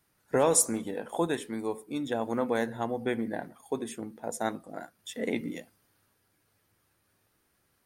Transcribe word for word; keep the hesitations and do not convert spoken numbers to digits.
راست می‌گه، خودش می‌گفت این جوونا باید همو ببینن خودشون پسند کنن، چه عیبیه؟